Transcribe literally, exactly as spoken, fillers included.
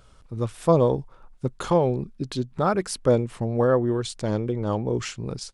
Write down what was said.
the funnel, the cone, it did not expand from where we were standing now motionless.